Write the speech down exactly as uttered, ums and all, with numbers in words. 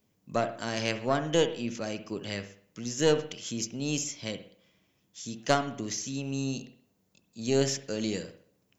but I have wondered if I could have preserved his knees had he come to see me years earlier.